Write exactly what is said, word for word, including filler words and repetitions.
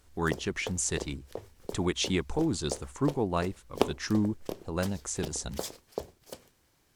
or Egyptian city, to which he opposes the frugal life of the true Hellenic citizen.